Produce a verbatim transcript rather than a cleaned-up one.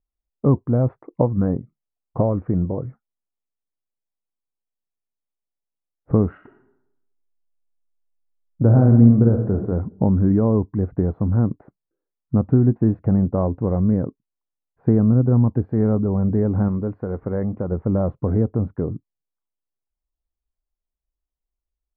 Uppläst av mig, Carl Finnborg. Först. Det här är min berättelse om hur jag upplevt det som hänt. Naturligtvis kan inte allt vara med. Scener är dramatiserade och en del händelser är förenklade för läsbarhetens skull.